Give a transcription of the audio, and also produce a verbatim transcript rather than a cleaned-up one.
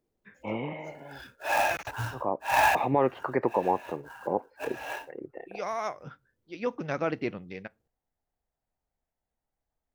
ええ。なんか、ハマるきっかけとかもあったんですか？スカイスカイみたいいな。やー、よよく流れてるんで、な